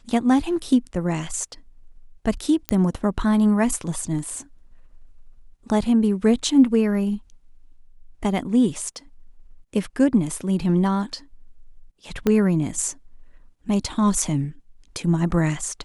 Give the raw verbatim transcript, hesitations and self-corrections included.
Yet let him keep the rest, but keep them with repining restlessness. Let him be rich and weary, that at least, if goodness lead him not, yet weariness may toss him to my breast.